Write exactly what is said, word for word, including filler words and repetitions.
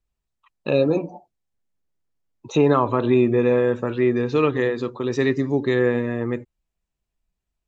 Eh, men- sì, no, fa ridere, fa ridere, solo che sono quelle serie T V che